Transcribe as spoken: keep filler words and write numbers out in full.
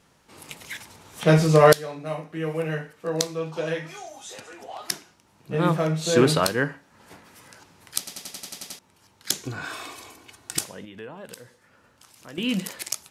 Chances are you'll not be a winner for one of those bags. Anytime soon. Suicider. Well, I need it either. I need